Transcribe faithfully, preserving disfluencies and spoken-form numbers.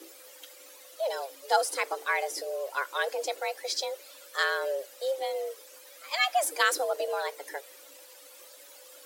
you know, those type of artists who are on contemporary Christian, um, even, and I guess gospel would be more like the Kirk